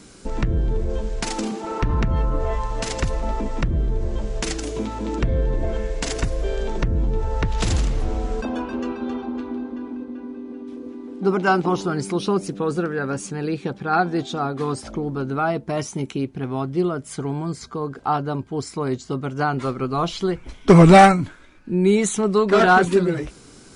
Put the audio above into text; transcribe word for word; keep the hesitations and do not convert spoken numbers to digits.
Dobar dan, poštovani slušalci, pozdravlja vas Meliha Pravdić, a gost Kluba dva je pesnik i prevodilac rumunskog Adam Puslović. Dobar dan, dobrodošli. Dobar dan. Nismo dugo Kako radili.